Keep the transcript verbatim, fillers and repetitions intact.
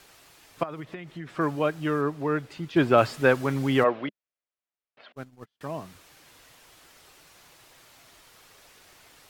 Father, we thank you for what your word teaches us, that when we are weak, it's when we're strong.